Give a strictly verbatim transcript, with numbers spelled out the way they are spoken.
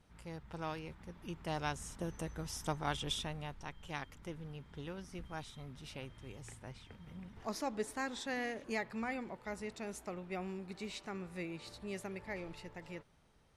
projekt i teraz do tego stowarzyszenia takie Aktywni Plus i właśnie dzisiaj tu jesteśmy. Osoby starsze, jak mają okazję, często lubią gdzieś tam wyjść, nie zamykają się takie.